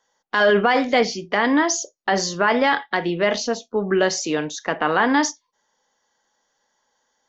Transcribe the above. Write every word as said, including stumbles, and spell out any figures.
El ball de gitanes es balla a diverses poblacions catalanes i a Catalunya.